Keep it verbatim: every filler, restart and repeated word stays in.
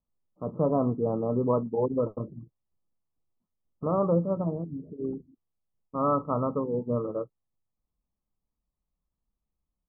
अच्छा काम किया, मैं भी बहुत बोर हो रहा था। मैं बैठा था यार ऐसे ही। हाँ, खाना तो हो गया मेरा।